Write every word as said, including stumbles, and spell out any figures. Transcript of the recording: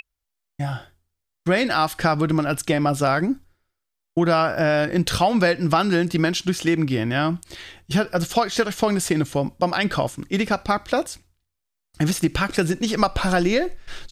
ja, Brain A F K, würde man als Gamer sagen. Oder äh, in Traumwelten wandelnd die Menschen durchs Leben gehen, ja. Ich hatte, also vor, stellt euch folgende Szene vor, beim Einkaufen. Edeka Parkplatz. Ihr wisst, die Parkplätze sind nicht immer parallel,